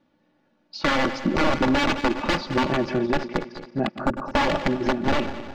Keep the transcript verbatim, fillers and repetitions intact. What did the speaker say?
So it's not a mathematically possible answer in this case, and that could call up an exact value.